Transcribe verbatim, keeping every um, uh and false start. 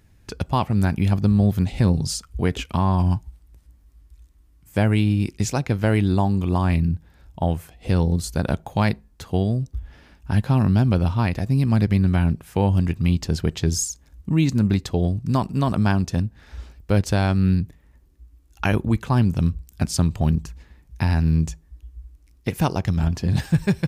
Apart from that, you have the Malvern Hills, which are very, it's like a very long line of hills that are quite tall. I can't remember the height. I think it might have been about four hundred meters, which is reasonably tall. Not not a mountain, but um, I, we climbed them at some point, and it felt like a mountain.